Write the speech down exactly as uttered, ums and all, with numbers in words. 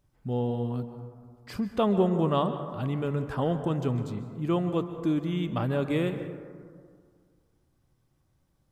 뭐 출당 권고나 아니면은 당원권 정지 이런 것들이 만약에